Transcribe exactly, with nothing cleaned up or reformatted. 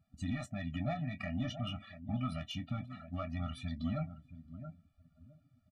интересные, оригинальные, конечно же, буду зачитывать Владимиру Сергеенко.